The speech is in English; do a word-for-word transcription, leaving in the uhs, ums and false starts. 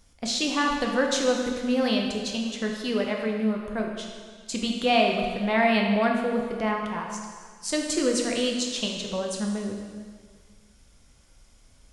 As she hath the virtue of the chameleon to change her hue at every new approach, to be gay with the merry and mournful with the downcast, so too is her age changeable as her mood.